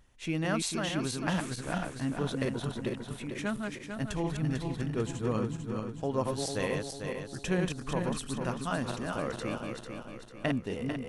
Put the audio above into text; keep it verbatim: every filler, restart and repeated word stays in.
She announced that she was in Africa and was able to predict the future, and told him that he could go to Rome, hold off his stairs, return to the province with the highest authority, and then